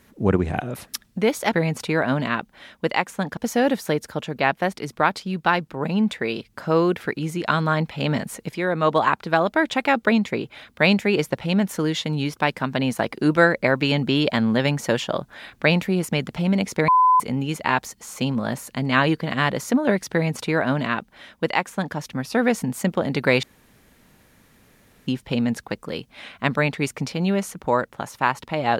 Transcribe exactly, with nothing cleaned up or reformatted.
What do we have? This Experience to Your Own app with excellent episode of Slate's Culture Gabfest is brought to you by Braintree, code for easy online payments. If you're a mobile app developer, check out Braintree. Braintree is the payment solution used by companies like Uber, Airbnb, and Living Social. Braintree has made the payment experience in these apps seamless, and now you can add a similar experience to your own app with excellent customer service and simple integration. Payments quickly. And Braintree's continuous support plus fast payouts